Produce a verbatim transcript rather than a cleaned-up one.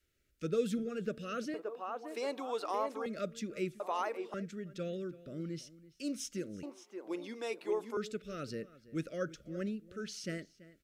For those who want to deposit, deposit FanDuel is offering up to a five hundred dollars bonus instantly when you make your first deposit with our twenty percent